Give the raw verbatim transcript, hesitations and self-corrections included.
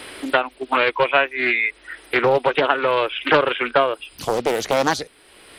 juntan un cúmulo de cosas y, y luego pues llegan los, los resultados. Joder, pero es que además